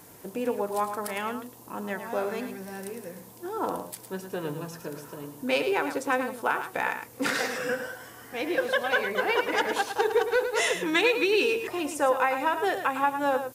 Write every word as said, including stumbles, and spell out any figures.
The beetle would walk around on their clothing. I don't remember that either. Oh. Must have been a West Coast thing. Maybe I was just having a flashback. Maybe it was one of your nightmares. Maybe. Okay, so I have the I have the